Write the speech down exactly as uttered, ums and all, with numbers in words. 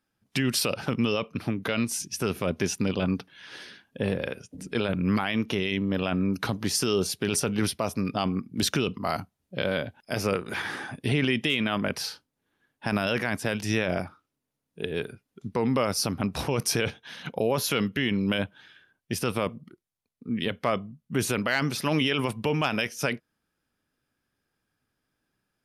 dudes med op med nogle guns, i stedet for at det er sådan et eller andet, øh, eller en mind game, eller en kompliceret spil, så er det lige bare sådan, om vi skyder dem bare. Øh, altså, hele ideen om, at han har adgang til alle de her øh, bomber, som han bruger til at oversvømme byen med, i stedet for, ja, bare, hvis han bare vil slå nogen ihjel, hvorfor bomber han ikke, så ikke